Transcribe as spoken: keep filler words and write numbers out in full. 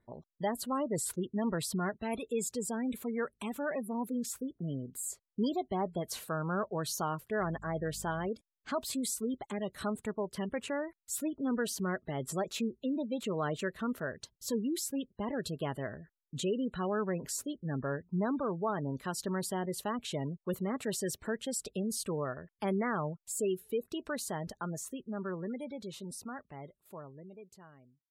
That's why the Sleep Number Smart Bed is designed for your ever-evolving sleep needs. Need a bed that's firmer or softer on either side? Helps you sleep at a comfortable temperature? Sleep Number Smart Beds let you individualize your comfort, so you sleep better together. J D Power ranks Sleep Number number one in customer satisfaction with mattresses purchased in-store. And now, save fifty percent on the Sleep Number Limited Edition Smart Bed for a limited time.